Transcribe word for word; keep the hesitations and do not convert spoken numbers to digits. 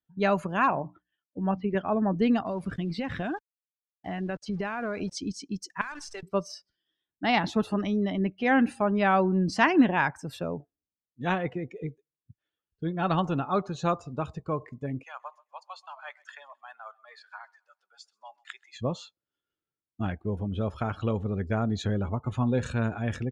jouw verhaal. Omdat hij er allemaal dingen over ging zeggen. En dat hij daardoor iets, iets, iets aanstipt wat, nou ja, een soort van in, in de kern van jouw zijn raakt of zo. Ja, ik, ik, ik, toen ik na de hand in de auto zat, dacht ik ook, ik denk, ja, wat, wat was nou eigenlijk hetgeen wat mij nou het meest raakte, dat de beste man kritisch was? Nou, ik wil van mezelf graag geloven dat ik daar niet zo heel erg wakker van lig uh, eigenlijk.